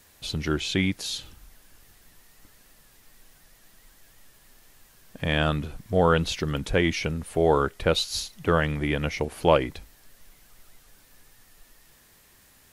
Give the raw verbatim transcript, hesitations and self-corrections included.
passenger seats, and more instrumentation for tests during the initial flight.